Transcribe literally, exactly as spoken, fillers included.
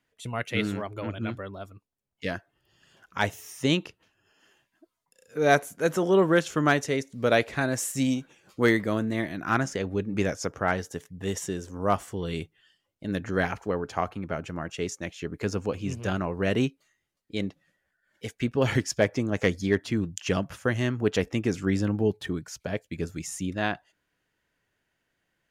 Ja'Marr Chase mm-hmm. is where I'm going mm-hmm. at number eleven. Yeah. I think that's that's a little rich for my taste, but I kind of see where you're going there. And honestly, I wouldn't be that surprised if this is roughly in the draft where we're talking about Ja'Marr Chase next year because of what he's mm-hmm. done already. And if people are expecting like a year two jump for him, which I think is reasonable to expect because we see that,